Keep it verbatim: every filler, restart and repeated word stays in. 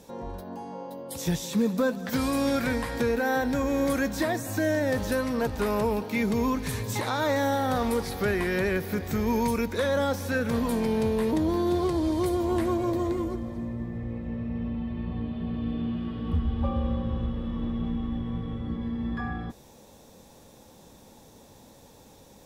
चश्मे बदूर तेरा नूर जैसे जन्नतों की हूर, छाया मुझ पे ये फितूर तेरा सरूर।